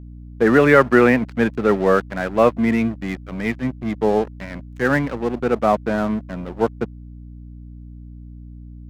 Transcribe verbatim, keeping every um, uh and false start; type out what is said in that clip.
They really are brilliant and committed to their work, and I love meeting these amazing people and sharing a little bit about them and the work that